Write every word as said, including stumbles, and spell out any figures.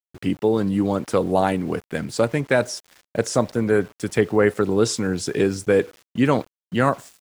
people and you want to align with them. So I think that's that's something to to take away for the listeners, is that you don't you aren't